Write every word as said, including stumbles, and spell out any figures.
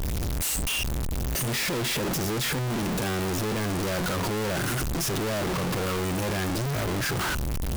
Enshaho ishatu z'eshongore itaano z'erangi ya kakoora ziri aha rupapura rwine erangi ya bujwa.